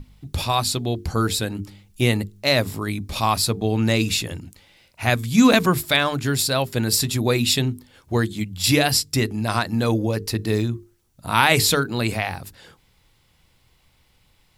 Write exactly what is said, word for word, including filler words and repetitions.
possible person in every possible nation. Have you ever found yourself in a situation where you just did not know what to do? I certainly have.